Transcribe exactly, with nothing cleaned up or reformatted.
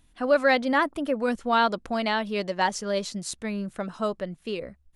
However, I do not think it worthwhile to point out here the vacillations springing from hope and fear.